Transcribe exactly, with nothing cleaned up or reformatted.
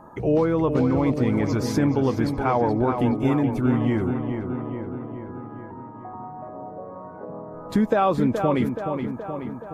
The oil of anointing is a symbol of His power working in and through you. twenty twenty